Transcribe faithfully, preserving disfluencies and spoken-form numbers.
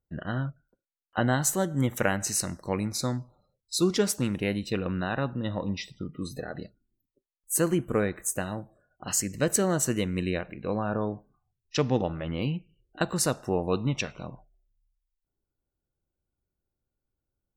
A a následne Francisom Collinsom, súčasným riaditeľom Národného inštitútu zdravia. Celý projekt stál asi dva celé sedem miliardy dolárov, čo bolo menej, ako sa pôvodne čakalo.